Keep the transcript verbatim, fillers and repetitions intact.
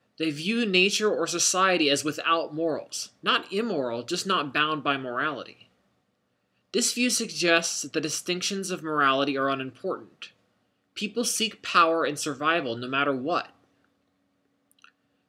They view nature or society as without morals, not immoral, just not bound by morality. This view suggests that the distinctions of morality are unimportant. People seek power and survival no matter what.